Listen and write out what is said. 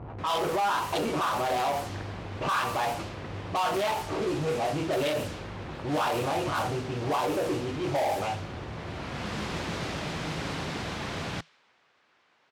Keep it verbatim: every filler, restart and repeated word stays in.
เอาเป็นว่าไอ้ที่ผ่านมาแล้วผ่านไปตอนนี้อีกหนึ่งอาทิตย์จะเล่นไหวไหมถามจริงๆไหวกับสิ่งที่พี่บอกไหม